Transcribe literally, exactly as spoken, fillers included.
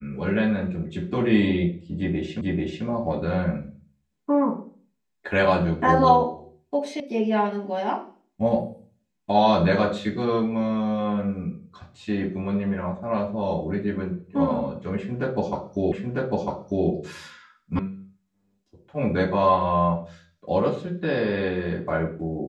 음, 원래는 좀 집돌이 기질이, 심, 기질이 심하거든. 응. 그래가지고 그래서 혹시 얘기하는 거야? 어, 아, 내가 지금은 같이 부모님이랑 살아서 우리 집은 응. 어, 좀 힘들 것 같고 힘들 것 같고 음, 보통 내가 어렸을 때 말고